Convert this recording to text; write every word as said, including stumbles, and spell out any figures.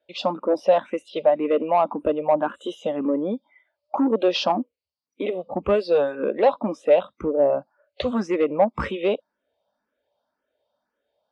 chant de concert, festival, événement, accompagnement d'artistes, cérémonies, cours de chant. Ils vous proposent euh, leurs concerts pour euh, tous vos événements privés.